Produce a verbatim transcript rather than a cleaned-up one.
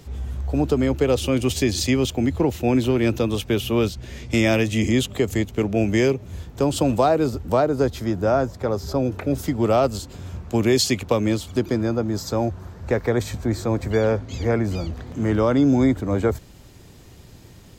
como também operações ostensivas com microfones orientando as pessoas em áreas de risco, que é feito pelo bombeiro. Então são várias, várias atividades que elas são configuradas por esses equipamentos, dependendo da missão que aquela instituição estiver realizando. Melhorem muito, nós já